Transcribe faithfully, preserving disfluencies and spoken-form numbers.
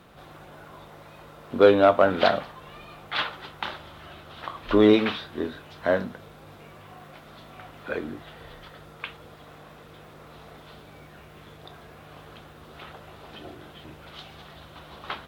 going up and down, doing his hand like this.